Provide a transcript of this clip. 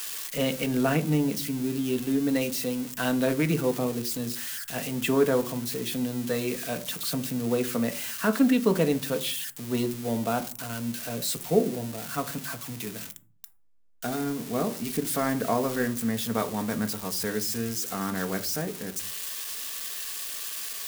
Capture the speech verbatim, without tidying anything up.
uh, enlightening, it's been really illuminating, and I really hope our listeners uh, enjoyed our conversation and they uh, took something away from it. How can people get in touch with Wombat and uh, support Wombat? How can, how can we do that? Um, well, you can find all of our information about Wombat Mental Health Services on our website. It's